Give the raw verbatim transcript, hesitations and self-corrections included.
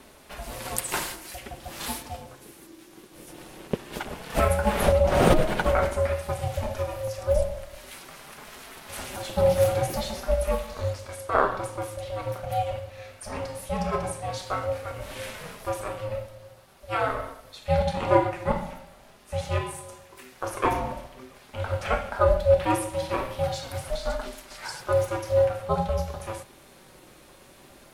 Wissenschaft und aus der Befruchtungsprozess